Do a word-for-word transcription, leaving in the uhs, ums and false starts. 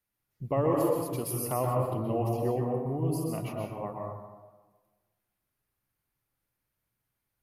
Burroughs is just south of the North York Moors National Park.